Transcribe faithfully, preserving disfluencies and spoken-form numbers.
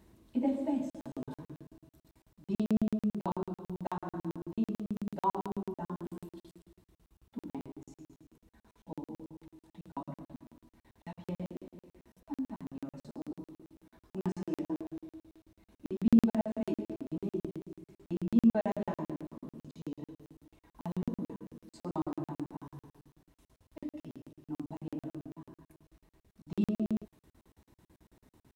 Ed è festa domani. Ding dong dang, ding dong dang. Tu pensi, oh, ricordo, la piede, quant'anni ora sono? Una sera, il bimbo era freddo, mi vede, il bimbo era bianco, diceva. Allora suonò la campana. Perché non pareva lontana? Ding